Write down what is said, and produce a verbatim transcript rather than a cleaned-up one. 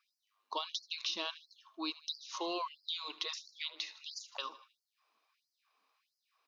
construction with four new development hotels.